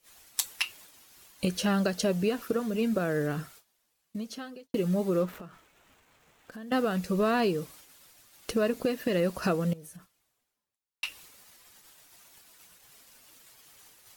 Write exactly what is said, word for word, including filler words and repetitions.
Ekyanga kya Biafra omuri Mbarara n'ekyanga ekirimu oburofa kandi abantu baayo tibarikwefeerayo kuhaboneza.